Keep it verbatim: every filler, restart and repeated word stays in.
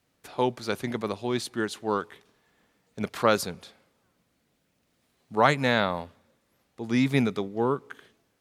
hope as I think about the Holy Spirit's work in the present. Right now, believing that the work